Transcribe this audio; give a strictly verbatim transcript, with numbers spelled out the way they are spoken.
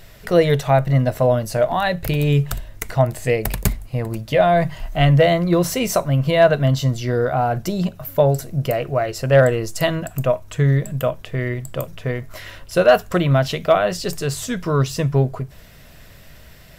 You're typing in the following, so ipconfig. Here we go, and then you'll see something here that mentions your uh, default gateway. So there it is, ten dot two dot two dot two. So that's pretty much it, guys. Just a super simple quick